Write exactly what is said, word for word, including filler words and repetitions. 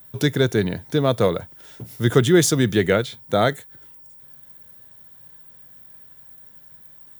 Ty kretynie, ty matole. Wychodziłeś sobie biegać, tak?